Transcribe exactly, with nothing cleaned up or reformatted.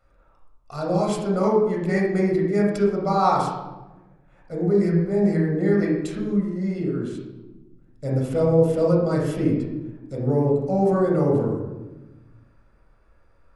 I lost a note you gave me to give to the boss, and we have been here nearly two years. And the fellow fell at my feet and rolled over and over.